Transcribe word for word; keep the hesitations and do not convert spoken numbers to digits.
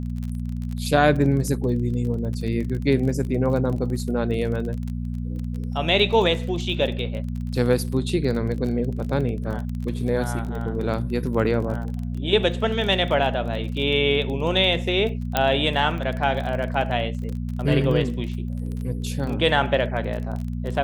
शायद इनमें से कोई भी नहीं होना चाहिए, क्योंकि इनमें से तीनों का नाम कभी सुना नहीं है मैंने। अमेरिको वेस्पूची करके है। अच्छा वेस्पूची के नाम, मेरे को मेरे को पता नहीं था। हाँ, कुछ नया हाँ, सीखने हाँ, को मिला, ये तो बढ़िया बात हाँ, है। ये बचपन में मैंने पढ़ा था भाई कि उन्होंने ऐसे ये नाम रखा रखा था ऐसे, अमेरिको वेस्पूची अच्छा उनके नाम पे रखा गया था, ऐसा